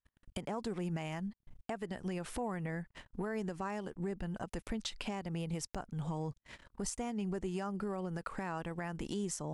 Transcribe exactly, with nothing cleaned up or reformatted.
An elderly man, evidently a foreigner, wearing the violet ribbon of the French Academy in his buttonhole, was standing with a young girl in the crowd around the easel.